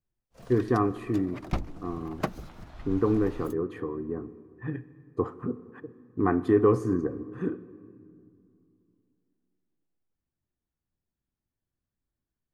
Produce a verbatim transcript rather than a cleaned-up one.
就像去嗯屏东的小琉球一样，满街都是人。